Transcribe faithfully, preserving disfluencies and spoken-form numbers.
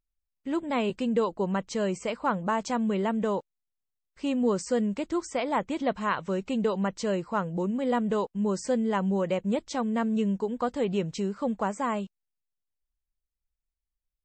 Lúc này kinh độ của mặt trời sẽ khoảng ba trăm mười lăm độ. Khi mùa xuân kết thúc sẽ là tiết lập hạ với kinh độ mặt trời khoảng bốn mươi lăm độ, mùa xuân là mùa đẹp nhất trong năm nhưng cũng có thời điểm chứ không quá dài.